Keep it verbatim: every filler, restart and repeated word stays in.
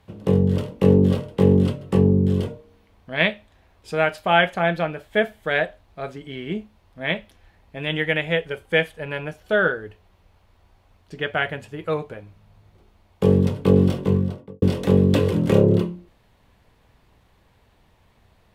right? So that's five times on the fifth fret of the E, right? And then you're going to hit the fifth and then the third to get back into the open.